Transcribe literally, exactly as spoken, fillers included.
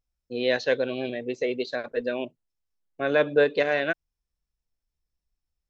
ये आशा करूंगा मैं भी सही दिशा पे जाऊं। मतलब क्या है ना,